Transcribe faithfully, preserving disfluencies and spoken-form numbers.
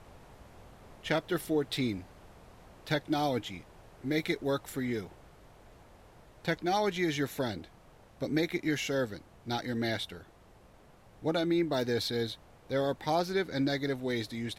Chapter fourteen. Technology. Make it work for you. Technology is your friend, but make it your servant, not your master. What I mean by this is, there are positive and negative ways to use